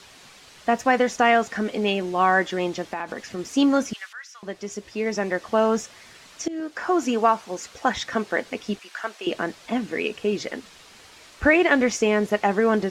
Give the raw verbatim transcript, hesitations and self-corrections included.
That's why their styles come in a large range of fabrics, from seamless universal that disappears under clothes, to cozy waffles plush comfort that keep you comfy on every occasion. Parade understands that everyone